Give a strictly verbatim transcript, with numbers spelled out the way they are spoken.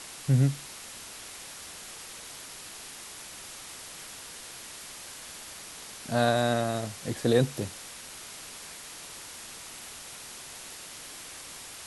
Ujú. Ah, excelente.